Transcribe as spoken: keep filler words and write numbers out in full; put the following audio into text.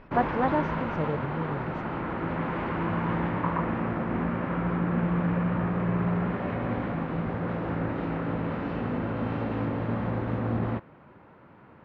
But let us consider the humans.